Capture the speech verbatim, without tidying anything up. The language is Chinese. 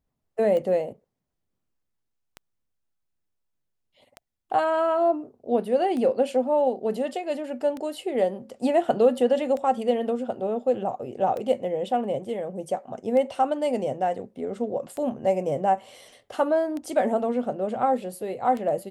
对对。啊，我觉得有的时候，我觉得这个就是跟过去人，因为很多觉得这个话题的人都是很多会老一老一点的人，上了年纪的人会讲嘛，因为他们那个年代，就比如说我父母那个年代，他们基本上都是很多是二十岁、二十来岁